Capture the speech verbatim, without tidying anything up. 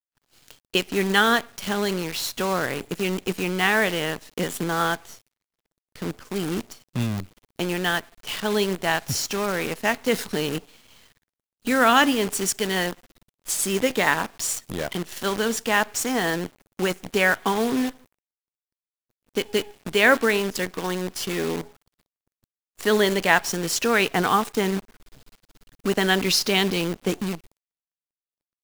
if you're not telling your story, if you if your narrative is not complete, mm. and you're not telling that story effectively, your audience is going to see the gaps yeah. and fill those gaps in with their own, th- th- their brains are going to fill in the gaps in the story, and often with an understanding that you